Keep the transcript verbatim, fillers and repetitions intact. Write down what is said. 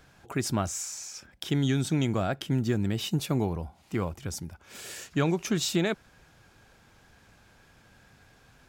크리스마스 김윤숙님과 김지연님의 신청곡으로 띄워드렸습니다. 영국 출신의